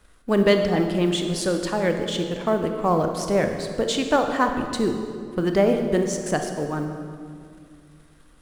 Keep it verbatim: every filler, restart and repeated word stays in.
When bedtime came, she was so tired that she could hardly crawl upstairs, but she felt happy too, for the day had been a successful one.